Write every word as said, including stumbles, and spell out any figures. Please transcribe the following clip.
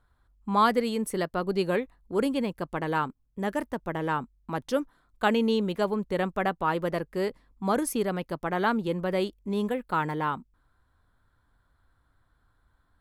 மாதிரியின் சில பகுதிகள் ஒருங்கிணைக்கப்படலாம், நகர்த்தப்படலாம் மற்றும் கணினி மிகவும் திறம்பட பாய்வதற்கு மறுசீரமைக்கப்படலாம் என்பதை நீங்கள் காணலாம்.